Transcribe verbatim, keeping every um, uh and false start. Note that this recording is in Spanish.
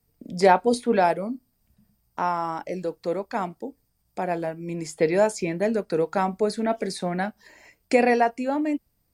ya postularon a el doctor Ocampo para el Ministerio de Hacienda. El doctor Ocampo es una persona que relativamente